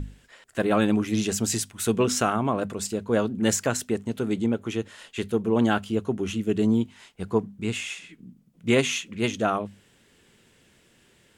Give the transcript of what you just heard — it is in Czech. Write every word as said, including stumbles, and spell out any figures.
který ale nemůžu říct, že jsem si způsobil sám, ale prostě jako já dneska zpětně to vidím, jako že, že to bylo nějaké jako boží vedení, jako běž, běž, běž dál.